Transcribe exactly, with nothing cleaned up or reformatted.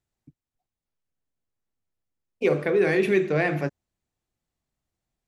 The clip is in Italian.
Io ho capito, ma io ci metto enfasi.